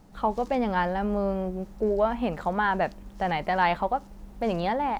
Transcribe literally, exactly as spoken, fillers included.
เขาก็เป็นอย่างนั้นแล้วมึงกูก็เห็นเขามาแบบแต่ไหนแต่ไรเขาก็เป็นอย่างนี้แหละ